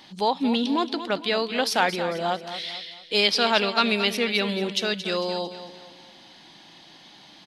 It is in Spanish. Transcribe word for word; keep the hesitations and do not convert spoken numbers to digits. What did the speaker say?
vos mismo tu propio glosario, ¿verdad? Eso es algo que a mí me sirvió mucho. Yo